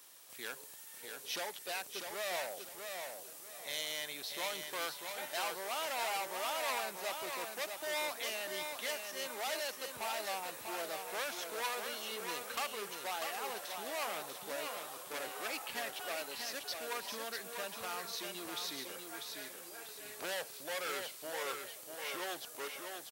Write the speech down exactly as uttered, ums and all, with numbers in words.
Here, here. Schultz back to throw. And he was throwing for Alvarado. Alvarado ends up with the football, and he gets in right at the pylon for the first score of the evening. Coverage by Alex Moore on the play. What a great catch by the six foot four, two hundred ten pound senior receiver. Ball flutters for Schultz, but